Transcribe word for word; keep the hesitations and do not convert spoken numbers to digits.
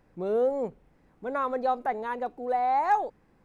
มึงมะนาวมันยอมแต่งงานกับกูแล้ว